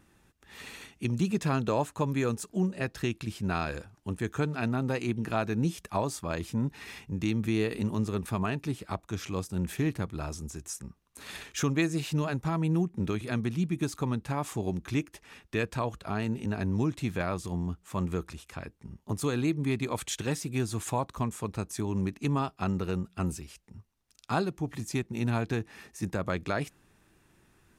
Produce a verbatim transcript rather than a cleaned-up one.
Im digitalen Dorf kommen wir uns unerträglich nahe und wir können einander eben gerade nicht ausweichen, indem wir in unseren vermeintlich abgeschlossenen Filterblasen sitzen. Schon wer sich nur ein paar Minuten durch ein beliebiges Kommentarforum klickt, der taucht ein in ein Multiversum von Wirklichkeiten. Und so erleben wir die oft stressige Sofortkonfrontation mit immer anderen Ansichten. Alle publizierten Inhalte sind dabei gleich